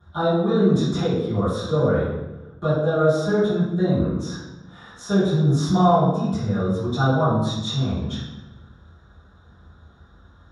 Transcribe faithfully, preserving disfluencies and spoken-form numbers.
I am willing to take your story, but there are certain things, certain small details which I want to change.